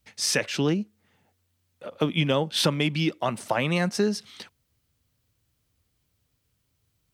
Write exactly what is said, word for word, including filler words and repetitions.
sexually, uh, you know, some maybe on finances.